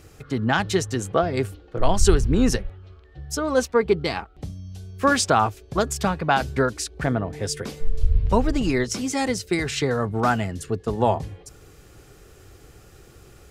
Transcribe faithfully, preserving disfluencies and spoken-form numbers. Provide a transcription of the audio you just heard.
affected not just his life, but also his music. So let's break it down. First off, let's talk about Durk's criminal history. Over the years, he's had his fair share of run-ins with the law.